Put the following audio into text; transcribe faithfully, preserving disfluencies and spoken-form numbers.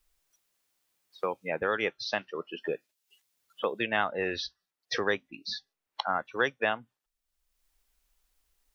So yeah, they're already at the center, which is good. So what we'll do now is to rig these. Uh, to rig them,